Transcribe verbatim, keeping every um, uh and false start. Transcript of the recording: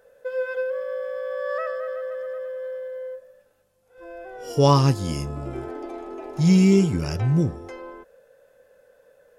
花隐椰园暮，